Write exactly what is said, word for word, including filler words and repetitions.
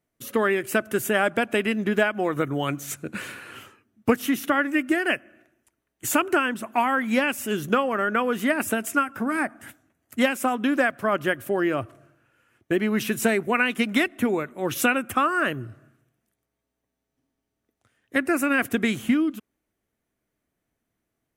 story except to say, I bet they didn't do that more than once. But she started to get it. Sometimes our yes is no and our no is yes. That's not correct. Yes, I'll do that project for you. Maybe we should say when I can get to it or set a time. It doesn't have to be huge.